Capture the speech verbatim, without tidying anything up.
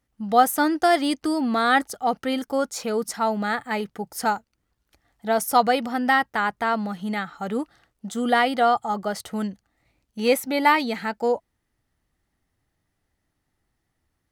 वसन्त ऋतु March अप्रिलको छेउछाउमा आइपुग्छ र सबैभन्दा ताता महिनाहरू जुलाई र अगस्ट हुन्, यसबेला यहाँको